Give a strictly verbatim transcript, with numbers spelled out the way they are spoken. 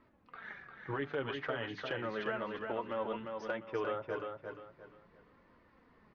Refurbished trains generally ran on the Port Melbourne, St Kilda,